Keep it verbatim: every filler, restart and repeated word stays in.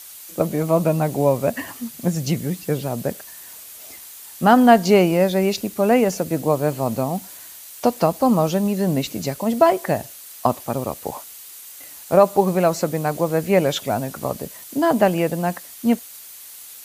sobie wodę na głowę, zdziwił się Żabek. Mam nadzieję, że jeśli poleję sobie głowę wodą, to to pomoże mi wymyślić jakąś bajkę, odparł Ropuch. Ropuch wylał sobie na głowę wiele szklanek wody. Nadal jednak nie